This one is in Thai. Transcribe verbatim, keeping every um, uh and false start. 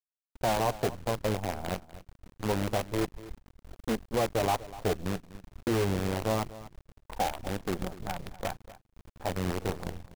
แต่ว่าผมก็ไปหามนต์ที่คิดว่าจะรับผมเองแล้วก็ขอหนังสือมาอ่านจากทางนี้ถูกไหม